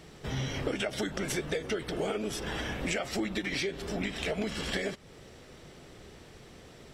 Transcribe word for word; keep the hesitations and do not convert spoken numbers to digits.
Eu já fui presidente oito anos, já fui dirigente político há muito tempo.